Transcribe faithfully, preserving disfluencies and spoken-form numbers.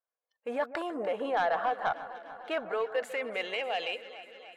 یقین نہیں آ رہا تھا کہ بروکر سے ملنے والے